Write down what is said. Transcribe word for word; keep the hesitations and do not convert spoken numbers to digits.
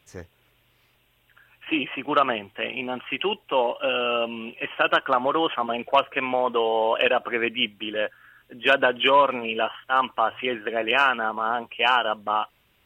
Sì. Sì, sicuramente. Innanzitutto ehm, è stata clamorosa, ma in qualche modo era prevedibile. Già da giorni la stampa sia israeliana ma anche araba